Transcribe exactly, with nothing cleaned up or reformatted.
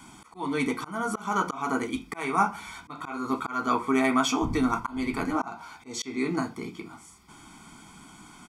服を脱いで必ず肌と肌でいっかいは、まあ、体と体を触れ合いましょうっていうのがアメリカでは主流になっていきます。